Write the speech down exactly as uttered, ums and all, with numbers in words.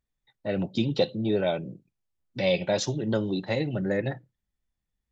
Đây là một chiến dịch như là đè người ta xuống để nâng vị thế của mình lên á.